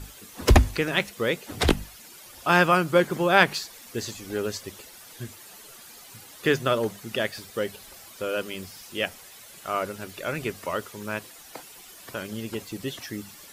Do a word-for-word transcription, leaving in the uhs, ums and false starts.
Can an axe break? I have an unbreakable axe! This is realistic. Because not all axes break. So that means, yeah. Oh, I don't have, I don't get bark from that. So I need to get to this tree.